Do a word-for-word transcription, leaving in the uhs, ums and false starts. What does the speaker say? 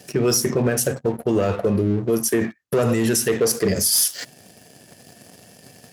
que você começa a calcular quando você planeja sair com as crianças?